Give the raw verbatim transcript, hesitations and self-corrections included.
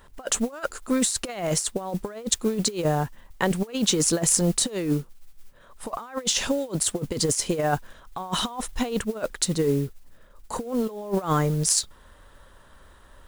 But work grew scarce while bread grew dear, and wages lessened too. For Irish hordes were bid us here our half-paid work to do. Corn Law Rhymes.